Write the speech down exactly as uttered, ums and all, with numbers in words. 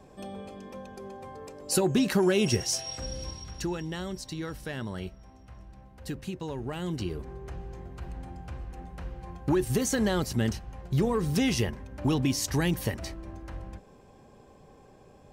So be courageous to announce to your family, to people around you. With this announcement, your vision will be strengthened.